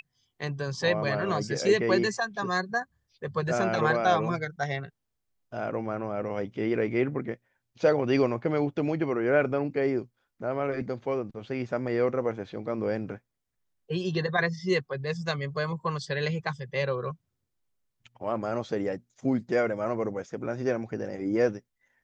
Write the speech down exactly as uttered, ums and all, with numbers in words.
Entonces, Oh, bueno, mano, no hay sé que, si hay que después de ir. Santa Marta, después de Santa Claro, Marta vamos a claro. Cartagena. Claro, mano, claro, hay que ir, hay que ir porque, o sea, como te digo, no es que me guste mucho, pero yo la verdad nunca he ido. Nada más lo he visto en foto, entonces quizás me lleve otra percepción cuando entre. ¿Y, y qué te parece si después de eso también podemos conocer el eje cafetero, bro? Joder, mano, sería full chévere, mano, pero para ese plan sí tenemos que tener billetes.